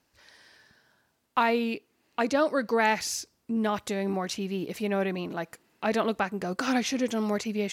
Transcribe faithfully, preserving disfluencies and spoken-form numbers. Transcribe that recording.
I I don't regret not doing more T V, if you know what I mean. Like, I don't look back and go, God, I should have done more T V.